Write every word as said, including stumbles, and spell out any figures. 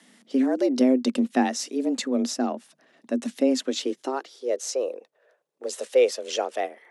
He hardly dared to confess, even to himself, that the face which he thought he had seen was the face of Javert.